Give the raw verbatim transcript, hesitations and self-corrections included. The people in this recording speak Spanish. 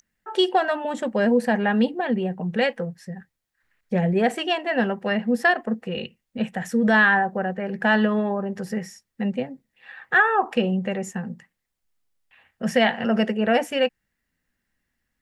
Aquí cuando mucho puedes usar la misma el día completo, o sea, ya al día siguiente no lo puedes usar porque está sudada, acuérdate del calor, entonces, ¿me entiendes? Ah, ok, interesante. O sea, lo que te quiero decir es